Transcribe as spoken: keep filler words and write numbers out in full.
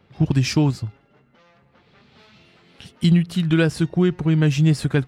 cours des choses. Inutile de la secouer pour imaginer ce qu'elle